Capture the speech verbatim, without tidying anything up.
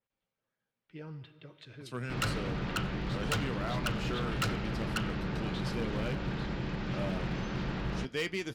Beyond Doctor Who. It's for him, so uh, he'll be around. I'm sure it's going to be tough for him to completely stay away. Um, Should they be the